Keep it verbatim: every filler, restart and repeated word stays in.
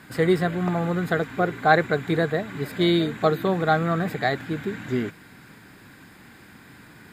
सेड़ी सैंपू मोमोदन सड़क पर कार्य प्रगतिरत है, जिसकी परसों ग्रामीणों ने शिकायत की थी जी।